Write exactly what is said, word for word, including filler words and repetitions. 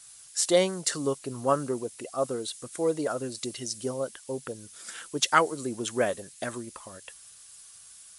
staying to look and wonder with the others before the others did his gillet open, which outwardly was red in every part.